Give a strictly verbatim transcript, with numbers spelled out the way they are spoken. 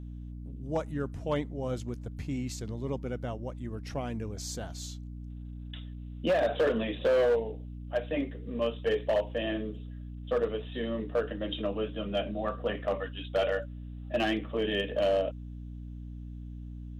what your point was with the piece and a little bit about what you were trying to assess. Yeah, certainly. So I think most baseball fans sort of assume per conventional wisdom that more plate coverage is better. And I included uh,